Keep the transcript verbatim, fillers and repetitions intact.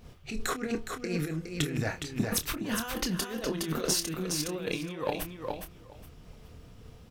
He couldn't, couldn't even, even do that. That's pretty hard to do that when you've got Stephen Miller in your off.